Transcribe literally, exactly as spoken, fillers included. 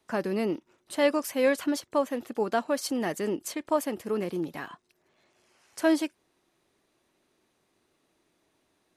가도는 최국 세율 삼십 퍼센트보다 훨씬 낮은 칠 퍼센트로 내립니다. 천식